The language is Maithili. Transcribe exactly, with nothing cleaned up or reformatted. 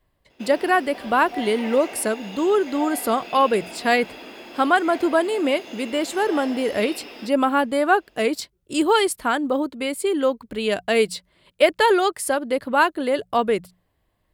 जकरा देखबाक लेल लोकसब दूर दूरसँ अबैत छथि। हमर मधुबनीमे बिदेश्वर मन्दिर अछि जे महादेवक अछि, इहो स्थान बहुत बेसी लोकप्रिय अछि, एतय लोकसब देखबाक लेल अबैत।